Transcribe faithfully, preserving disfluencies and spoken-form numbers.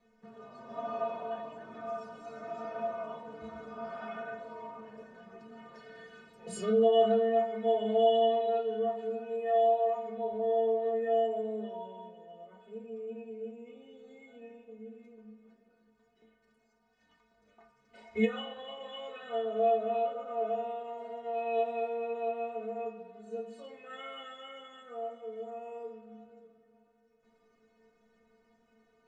بسم الله الرحمن الرحيم يا رحمن يا رحيم يا رب زد صمد